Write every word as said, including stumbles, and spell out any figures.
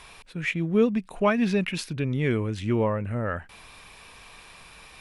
So she will be quite as interested in you as you are in her.